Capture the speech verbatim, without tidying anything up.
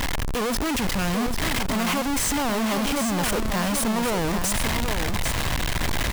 It was winter time, and a heavy snow had hidden the footpaths and the roads.